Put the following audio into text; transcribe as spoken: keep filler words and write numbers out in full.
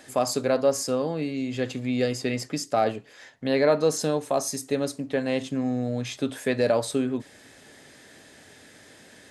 Faço graduação e já tive a experiência com estágio. Minha graduação eu faço sistemas com internet no Instituto Federal Sul